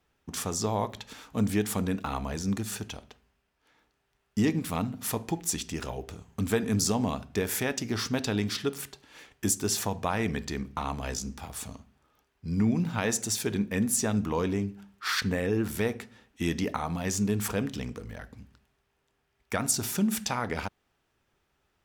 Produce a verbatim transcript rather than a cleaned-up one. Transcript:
gut versorgt und wird von den Ameisen gefüttert. Irgendwann verpuppt sich die Raupe und wenn im Sommer der fertige Schmetterling schlüpft, ist es vorbei mit dem Ameisenparfum. Nun heißt es für den Enzianbläuling schnell weg, ehe die Ameisen den Fremdling bemerken. Ganze fünf Tage hat